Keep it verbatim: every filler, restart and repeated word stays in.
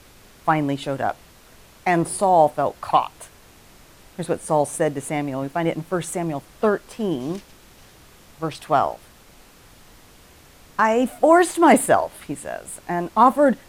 finally showed up, and Saul felt caught. Here's what Saul said to Samuel. We find it in First Samuel thirteen, verse twelve. I forced myself, he says, and offered